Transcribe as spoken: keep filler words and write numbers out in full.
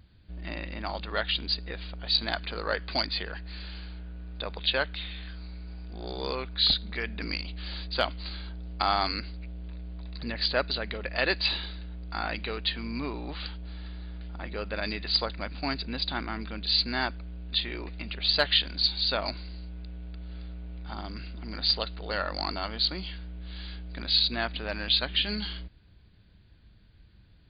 in all directions if I snap to the right points here. Double check. Looks good to me. So um, next step is I go to edit, I go to move, I go that I need to select my points, and this time I'm going to snap to intersections. So um, I'm going to select the layer I want, obviously. I'm going to snap to that intersection.